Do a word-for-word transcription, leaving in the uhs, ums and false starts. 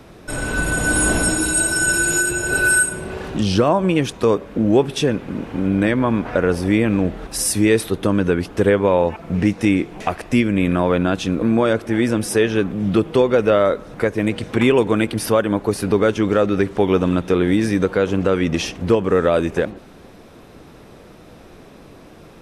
Žao mi je što uopće nemam razvijenu svijest o tome da bih trebao biti aktivniji na ovaj način. Moj aktivizam seže do toga da kad je neki prilog o nekim stvarima koje se događaju u gradu, da ih pogledam na televiziji i da kažem da vidiš, dobro radite.